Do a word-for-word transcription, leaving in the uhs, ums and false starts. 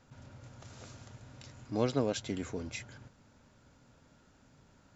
можно ваш телефончик